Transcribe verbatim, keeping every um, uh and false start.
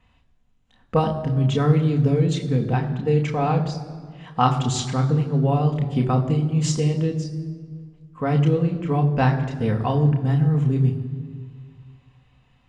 But the majority of those who go back to their tribes, after struggling a while to keep up their new standards, gradually drop back to their old manner of living.